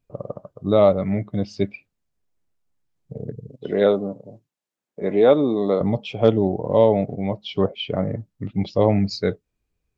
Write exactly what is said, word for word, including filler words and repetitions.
لا لا، ممكن السيتي. الريال. الريال ماتش حلو اه وماتش وحش يعني، في مستواهم مش ثابت.